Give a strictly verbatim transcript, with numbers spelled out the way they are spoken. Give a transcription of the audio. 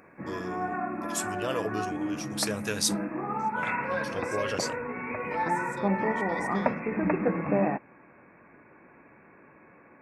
euh, pour subvenir à leurs besoins. Et je trouve que c'est intéressant. Voilà, Ouais, je bah c'est t'encourage à ça. ouais, c'est ça. Puis je pense que